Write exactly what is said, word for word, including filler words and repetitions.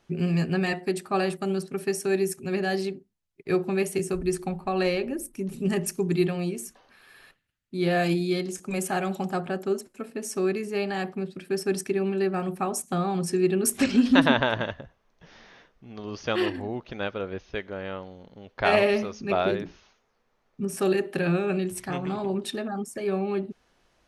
Na minha época de colégio, quando meus professores, na verdade, eu conversei sobre isso com colegas que, né, descobriram isso. E aí eles começaram a contar para todos os professores, e aí na época meus professores queriam me levar no Faustão, no Se Vira nos trinta. No Luciano Huck, né, pra ver se você ganha um, um carro pros É, seus pais. naquele, no Soletrano, eles ficavam, não, vamos te levar não sei onde.